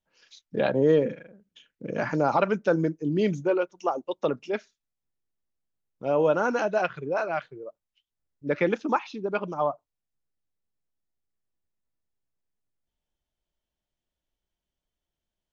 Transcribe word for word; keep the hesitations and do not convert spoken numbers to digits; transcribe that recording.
يعني ايه؟ احنا عارف انت الميم- الميمز ده اللي تطلع القطه اللي بتلف. هو انا انا ده اخري، لا انا اخري بقى. لكن لف محشي ده بياخد معاه وقت.